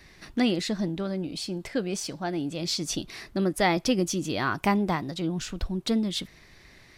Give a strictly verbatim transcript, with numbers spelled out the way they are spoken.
那也是很多的女性特别喜欢的一件事情。那么在这个季节啊，肝胆的这种疏通真的是